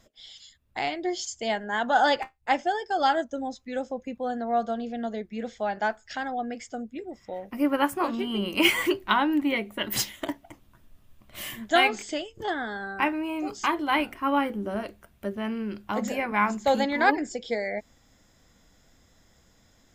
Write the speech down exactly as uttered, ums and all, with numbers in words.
I understand that, but like I feel like a lot of the most beautiful people in the world don't even know they're beautiful, and that's kind of what makes them beautiful. Okay, but that's not Don't you me. I'm the exception. Don't Like, say that. I mean, Don't say I like how I look, but then I'll be that. around So then you're not people. insecure.